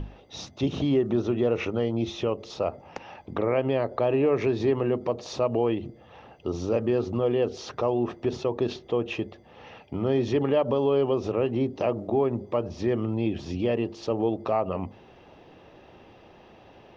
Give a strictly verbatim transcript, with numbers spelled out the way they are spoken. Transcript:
Стихия безудержная несется, громя, корежа землю под собой. За бездну лет скалу в песок источит, но и земля былое возродит, огонь подземный взъярится вулканом.